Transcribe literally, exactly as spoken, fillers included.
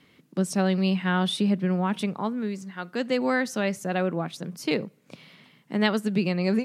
was telling me how she had been watching all the movies and how good they were, so I said I would watch them too. And that was the beginning of the